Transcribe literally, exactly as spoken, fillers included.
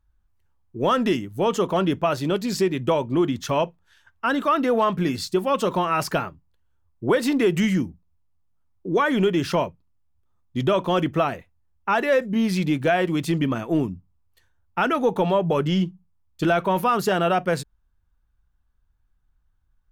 One day, vulture come dey pass, e notice say the dog no dey chop, and e come dey one place. The vulture come ask am, "Wetin dey do you? Why you no dey chop?" The dog come reply, "I dey busy dey guide wetin be my own. I no go comot body till I confirm say another person